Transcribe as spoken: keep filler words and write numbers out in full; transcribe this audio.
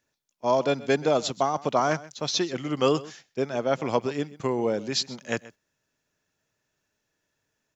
Og den venter altså bare på dig. Så se at lytte med. Den er i hvert fald hoppet ind på uh, listen af